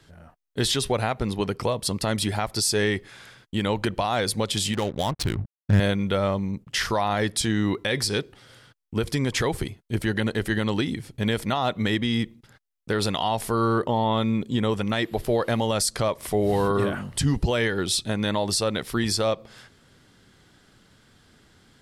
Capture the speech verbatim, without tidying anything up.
Yeah. It's just what happens with a club. Sometimes you have to say, you know, goodbye as much as you don't want to, and um, try to exit lifting a trophy if you're gonna if you're gonna leave. And if not, maybe there's an offer on, you know, the night before M L S Cup for yeah. two players, and then all of a sudden it frees up.